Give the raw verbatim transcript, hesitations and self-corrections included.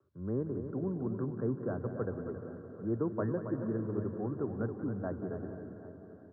மேலே தூண் ஒன்றும் கைக்கு அகப்படவில்லை. ஏதோ பள்ளத்தில் இறங்குவது போன்ற உணர்ச்சி உண்டாகிறது.